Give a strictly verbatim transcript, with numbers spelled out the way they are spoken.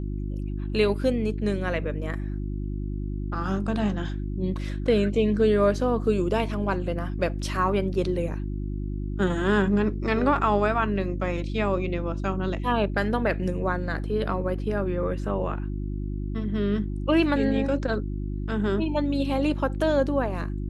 เร็วขึ้นนิดหนึ่งอะไรแบบเนี้ย อ๋อ ก็ได้นะ อืม แต่จริง ๆ คือ Universal คืออยู่ได้ทั้งวันเลยนะ แบบเช้ายันเย็นเลยอะ อา งั้น งั้นก็เอาไว้วันหนึ่งไปเที่ยว Universal นั่นแหละ ใช่ มันต้องแบบ หนึ่ง วันน่ะ ที่เอาไว้เที่ยว Universal อะ อือฮึ อุ๊ย มทัีน นี้ก็จะ อะฮะ นี่มันมี Harry Potter ด้วยอะ